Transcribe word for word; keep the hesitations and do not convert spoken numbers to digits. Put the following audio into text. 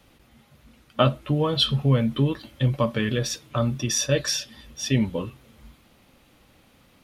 Actuó en su juventud en papeles anti-sex symbol.